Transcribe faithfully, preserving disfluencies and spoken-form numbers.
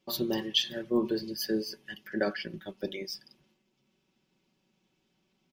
He also managed several businesses and production companies.